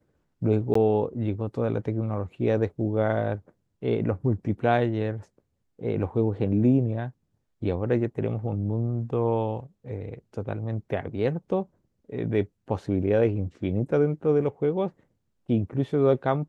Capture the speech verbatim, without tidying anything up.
Luego llegó toda la tecnología de jugar eh, los multiplayers, eh, los juegos en línea, y ahora ya tenemos un mundo eh, totalmente abierto, eh, de posibilidades infinitas dentro de los juegos, que incluso da campo